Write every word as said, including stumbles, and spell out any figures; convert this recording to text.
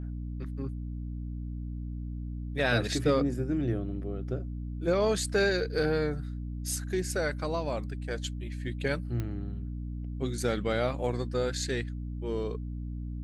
Hı hı. Yani Başka işte filmini izledin mi Leo'nun bu arada? Leo işte e, Sıkıysa Yakala vardı, Catch Me If You Can. Hmm. O güzel bayağı. Orada da şey bu